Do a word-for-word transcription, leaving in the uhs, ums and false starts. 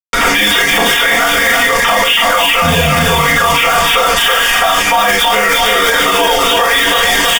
My experience in the world is very